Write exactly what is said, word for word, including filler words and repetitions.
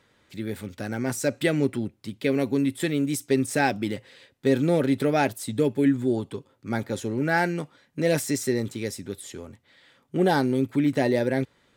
scrive Fontana, ma sappiamo tutti che è una condizione indispensabile per non ritrovarsi dopo il voto, manca solo un anno, nella stessa identica situazione. Un anno in cui l'Italia avrà